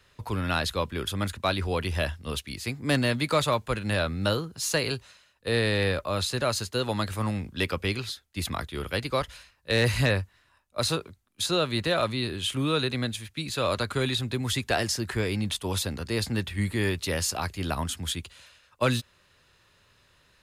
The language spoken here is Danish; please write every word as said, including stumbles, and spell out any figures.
kulinariske oplevelser. Man skal bare lige hurtigt have noget at spise, ikke? Men øh, vi går så op på den her madsal øh, og sætter os et sted, hvor man kan få nogle lækre pickles. De smagte jo rigtig godt. Øh, og så sidder vi der, og vi sluder lidt, imens vi spiser, og der kører ligesom det musik, der altid kører ind i et storcenter. Det er sådan lidt hygge, jazz-agtig lounge-musik. Og